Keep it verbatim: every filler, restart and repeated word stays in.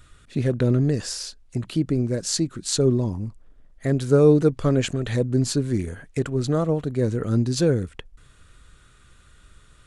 She had done amiss in keeping that secret so long, and though the punishment had been severe, it was not altogether undeserved.